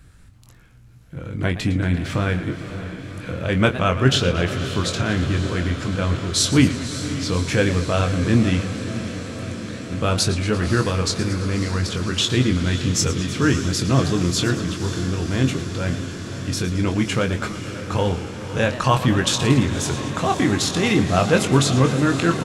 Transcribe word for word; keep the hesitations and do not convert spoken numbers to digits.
uh, nineteen ninety-five. Uh, I met Bob Rich that night for the first time. He had invited me to come down to a suite. So I'm chatting with Bob and Mindy. And Bob said, "Did you ever hear about us getting the naming rights to Rich Stadium in nineteen seventy-three?" And I said, "No, I was living in Syracuse, working in middle management at the time." He said, "You know, we tried to c- call that Coffee Rich Stadium." I said, "Coffee Rich Stadium, Bob? That's worse than North American Airport."